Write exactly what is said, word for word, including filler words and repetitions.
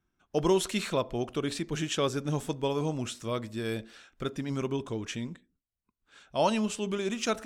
obrovských chlapov, ktorých si požičal z jedného fotbalového mužstva, kde predtým im robil coaching. A oni mu slúbili, Richard,